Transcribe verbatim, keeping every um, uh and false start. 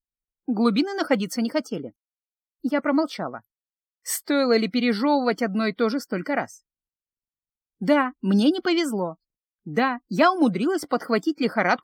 Глубины находиться не хотели. Я промолчала. Стоило ли пережевывать одно и то же столько раз? Да, мне не повезло. Да, я умудрилась подхватить лихорадку